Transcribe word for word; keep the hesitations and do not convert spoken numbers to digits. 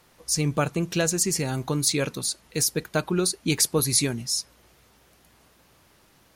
Se imparten clases y se dan conciertos, espectáculos y exposiciones.